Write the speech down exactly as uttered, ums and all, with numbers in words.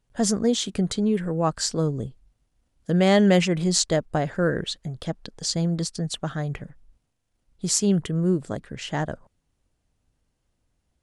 Presently she continued her walk slowly. The man measured his step by hers and kept at the same distance behind her. He seemed to move like her shadow.